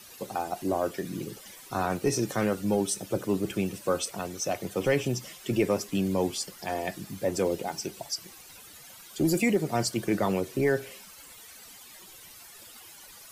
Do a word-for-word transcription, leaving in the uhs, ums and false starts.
uh, larger yield. And this is kind of most applicable between the first and the second filtrations to give us the most uh, benzoic acid possible. So there's a few different answers you could have gone with here.